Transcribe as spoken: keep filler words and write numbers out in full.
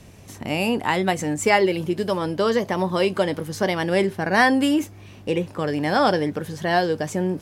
¿Eh? Alma Esencial del Instituto Montoya. Estamos hoy con el profesor Emanuel Ferrandis. Él es coordinador del profesorado de Educación